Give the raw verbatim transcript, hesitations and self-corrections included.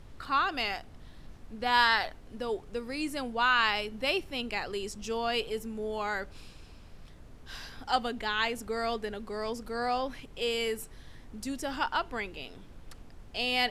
comment that the the reason why they think, at least, Joy is more of a guy's girl than a girl's girl is due to her upbringing. And